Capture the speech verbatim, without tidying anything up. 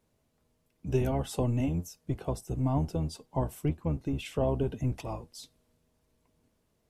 They are so named because the mountains are frequently shrouded in clouds.